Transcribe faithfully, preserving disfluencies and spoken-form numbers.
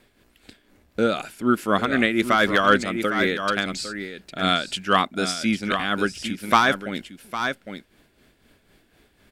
Ugh, threw for one hundred eighty-five uh, yards on thirty-eight attempts, attempts uh, to drop this uh, season drop average this season to five point two.